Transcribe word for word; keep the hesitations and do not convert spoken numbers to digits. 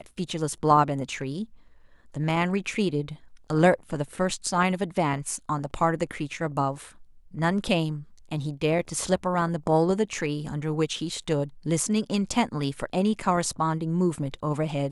featureless blob in the tree, the man retreated, alert for the first sign of advance on the part of the creature above. None came, and he dared to slip around the bole of the tree under which he stood, listening intently for any corresponding movement overhead.